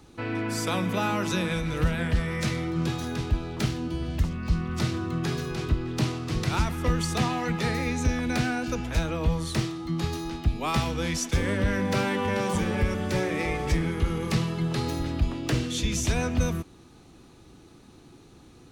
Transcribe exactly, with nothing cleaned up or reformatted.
Sunflowers in the rain. I first saw her gazing at the petals while they stared back as if they knew. She said the